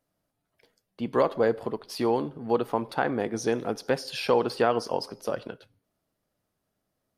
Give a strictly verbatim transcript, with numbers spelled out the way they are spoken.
Die Broadway-Produktion wurde vom Time Magazine als beste Show des Jahres ausgezeichnet.